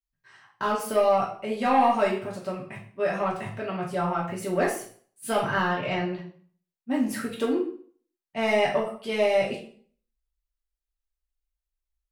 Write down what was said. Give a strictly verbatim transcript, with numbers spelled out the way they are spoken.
Alltså, jag har ju pratat om, och jag har varit öppen om att jag har P C O S. Som är en menssjukdom. Eh, och... Eh,